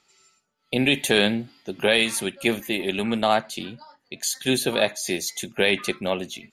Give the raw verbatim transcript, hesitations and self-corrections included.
In return, the Greys would give the Illuminati exclusive access to Grey technology.